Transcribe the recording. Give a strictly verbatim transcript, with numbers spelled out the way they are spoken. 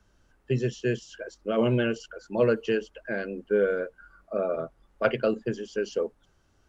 physicists, astronomers, cosmologists, and uh, uh, particle physicists. So